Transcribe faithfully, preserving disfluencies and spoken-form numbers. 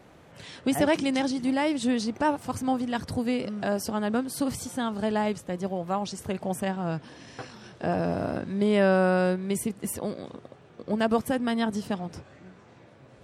Oui, c'est vrai que l'énergie du live, je j'ai pas forcément envie de la retrouver mm. euh, sur un album, sauf si c'est un vrai live, c'est-à-dire on va enregistrer le concert. Euh, euh, mais euh, mais c'est, c'est, on, on aborde ça de manière différente.